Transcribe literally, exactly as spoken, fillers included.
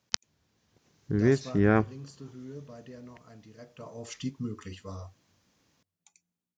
Das war die geringste Höhe, bei der noch ein direkter Aufstieg möglich war.